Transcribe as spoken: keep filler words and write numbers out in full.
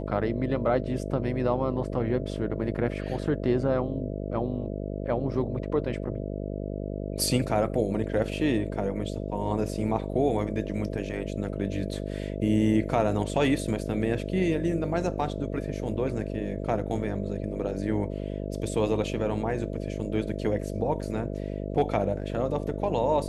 cara, e me lembrar disso também me dá uma nostalgia absurda. Minecraft com certeza é um, é um, é um jogo muito importante pra mim. Sim, cara, pô, o Minecraft, cara, como a gente tá falando, assim, marcou a vida de muita gente, não acredito. E, cara, não só isso, mas também acho que ali, ainda mais a parte do PlayStation dois, né, que, cara, convenhamos, aqui no Brasil, as pessoas, elas tiveram mais o PlayStation dois do que o Xbox, né. Pô, cara, Shadow of the Colossus,